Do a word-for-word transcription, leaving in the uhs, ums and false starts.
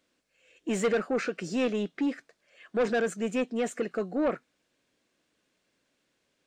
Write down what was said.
Из-за верхушек ели и пихт можно разглядеть несколько гор,